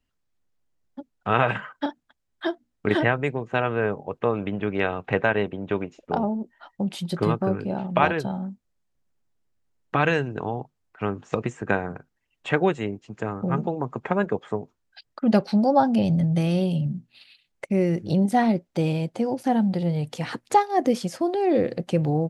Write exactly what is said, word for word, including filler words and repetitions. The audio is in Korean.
아, 우리 대한민국 사람은 어떤 민족이야? 배달의 민족이지 또. 아우, 어, 진짜 그만큼 대박이야. 빠른, 맞아. 빠른, 어, 그런 서비스가 최고지. 진짜 어. 한국만큼 편한 게 없어. 그리고 나 궁금한 게 있는데, 그 인사할 때 태국 사람들은 이렇게 합장하듯이 손을 이렇게 모,